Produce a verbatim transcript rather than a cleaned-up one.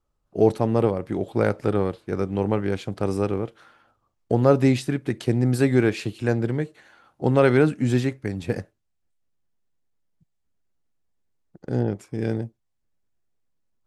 ortamları var, bir okul hayatları var ya da normal bir yaşam tarzları var. Onları değiştirip de kendimize göre şekillendirmek onlara biraz üzecek bence. Evet yani.